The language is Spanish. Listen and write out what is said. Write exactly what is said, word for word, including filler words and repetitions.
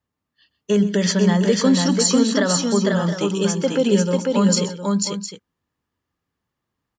El personal, el personal de construcción trabajó durante este periodo once, once